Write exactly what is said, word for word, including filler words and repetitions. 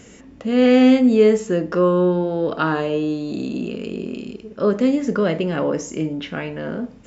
ten years ago I oh ten years ago I think I was in China